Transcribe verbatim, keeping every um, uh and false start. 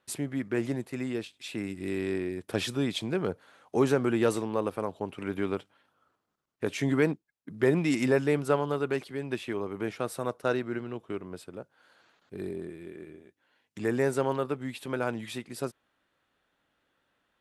İsmi bir belge niteliği yaş- şey e, taşıdığı için değil mi? O yüzden böyle yazılımlarla falan kontrol ediyorlar. Ya çünkü ben benim de ilerleyen zamanlarda belki benim de şey olabilir. Ben şu an sanat tarihi bölümünü okuyorum mesela. Ee, ilerleyen zamanlarda büyük ihtimalle hani yüksek lisans